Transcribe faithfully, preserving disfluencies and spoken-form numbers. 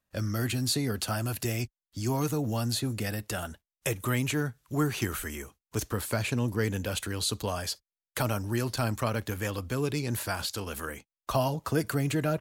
Emergency or time of day, you're the ones who get it done. At Grainger, we're here for you with professional-grade industrial supplies. Count on real-time product availability and fast delivery. Call, click Grainger dot